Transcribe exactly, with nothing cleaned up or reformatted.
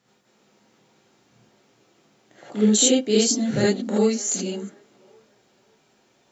включи песню фэтбой слим